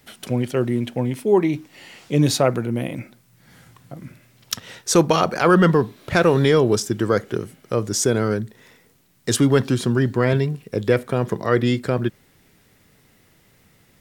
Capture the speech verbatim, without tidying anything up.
twenty thirty and twenty forty in the cyber domain. Um, so, Bob, I remember Pat O'Neill was the director of, of the center, and as we went through some rebranding at DEF CON from R D E COM to